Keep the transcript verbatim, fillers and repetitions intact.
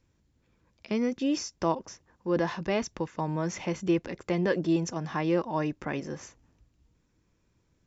energy stocks were the best performers as they extended gains on higher oil prices